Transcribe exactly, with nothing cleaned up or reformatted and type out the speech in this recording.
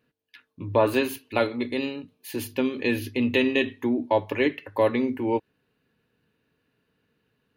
Buzz's plug-in system is intended to operate according to a